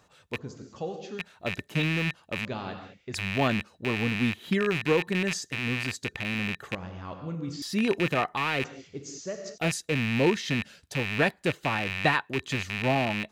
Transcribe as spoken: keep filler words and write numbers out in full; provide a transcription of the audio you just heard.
Because the culture of the kingdom of God is one where when we hear of brokenness, it moves us to pain and we cry out. When we see it with our eyes, it sets us in motion to rectify that which is wrong